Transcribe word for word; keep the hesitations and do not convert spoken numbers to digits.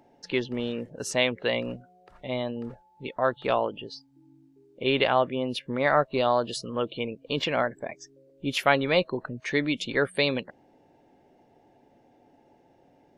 This gives me the same thing. And the archaeologist. Aid Albion's premier archaeologist in locating ancient artifacts. Each find you make will contribute to your fame and